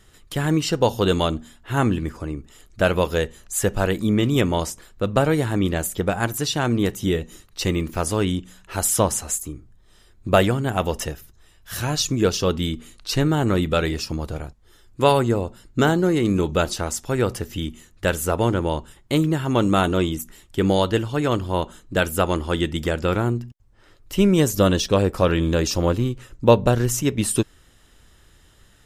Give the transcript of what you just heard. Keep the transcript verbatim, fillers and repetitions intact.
که همیشه با خودمان حمل می‌کنیم. در واقع سپر ایمنی ماست و برای همین است که به ارزش امنیتی چنین فضایی حساس هستیم. بیان عواطف، خشم یا شادی چه معنایی برای شما دارد؟ و آیا معنای این نوع برچسب‌های عاطفی در زبان ما عین همان معنایی است که معادل‌های آنها در زبان‌های دیگر دارند؟ تیمی از دانشگاه کارولینای شمالی با بررسی بیست